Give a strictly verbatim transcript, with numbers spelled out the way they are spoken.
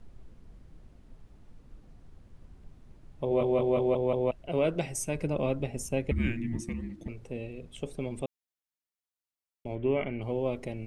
هو هو هو هو هو هو اوقات بحسها كده، اوقات بحسها كده. يعني مثلا كنت شفت من فترة موضوع ان هو كان